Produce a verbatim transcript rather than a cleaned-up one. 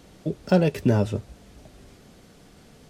à la C N A V.